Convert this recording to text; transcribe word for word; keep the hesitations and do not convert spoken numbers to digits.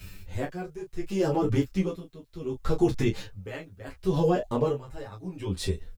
হ্যাকারদের থেকে আমার ব্যক্তিগত তথ্য রক্ষা করতে ব্যাঙ্ক ব্যর্থ হওয়ায় আমার মাথায় আগুন জ্বলছে।